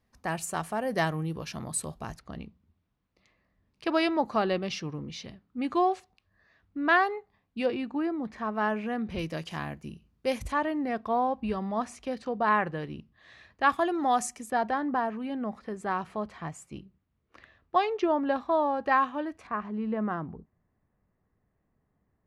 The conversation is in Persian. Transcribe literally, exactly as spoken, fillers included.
در سفر درونی با شما صحبت کنیم. که با یه مکالمه شروع میشه. میگفت من یائیگوی متورم پیدا کردی. بهتر نقاب یا ماسک تو برداری. در حال ماسک زدن بر روی نقطه ضعفات هستی. با این جمله ها در حال تحلیل من بود.